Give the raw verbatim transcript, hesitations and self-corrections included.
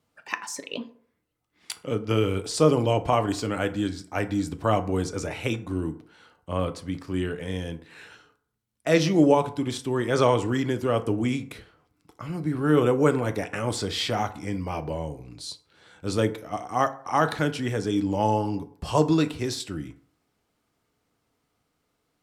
capacity. Uh, the Southern Law Poverty Center I Ds, I Ds the Proud Boys as a hate group, uh, to be clear. And as you were walking through the story, as I was reading it throughout the week, I'm going to be real, there wasn't like an ounce of shock in my bones. It's like our, our country has a long public history